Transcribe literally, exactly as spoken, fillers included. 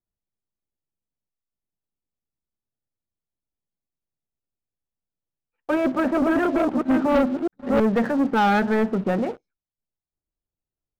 Oye, por ejemplo, yo con tus hijos, ¿les dejas usar redes sociales?